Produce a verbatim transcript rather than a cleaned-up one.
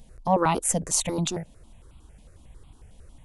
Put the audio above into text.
"All right," said the stranger.